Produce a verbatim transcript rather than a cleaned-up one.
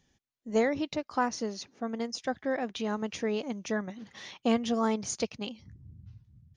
There he took classes from an instructor of geometry and German, Angeline Stickney.